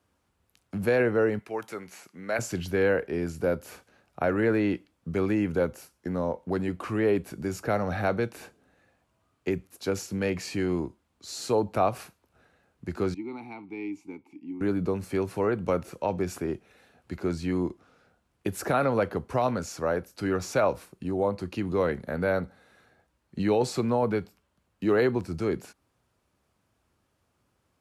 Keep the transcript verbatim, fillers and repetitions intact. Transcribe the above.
very, very important message there is that I really believe that, you know, when you create this kind of habit, it just makes you so tough, because you're gonna have days that you really don't feel for it, but obviously because you, it's kind of like a promise, right, to yourself. You want to keep going, and then you also know that you're able to do it.